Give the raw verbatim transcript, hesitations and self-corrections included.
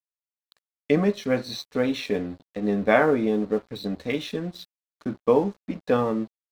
Image registration and invariant representations could both be done